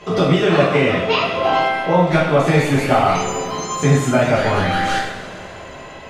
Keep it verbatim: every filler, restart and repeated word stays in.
ちょっと緑だけ音楽はセンスですか。センスないからこれ。